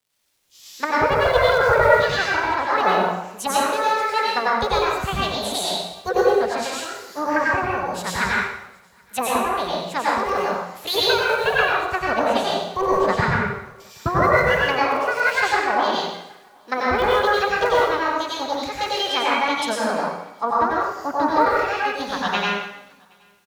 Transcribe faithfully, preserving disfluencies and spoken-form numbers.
জন্য অত অত দিতে হবে না।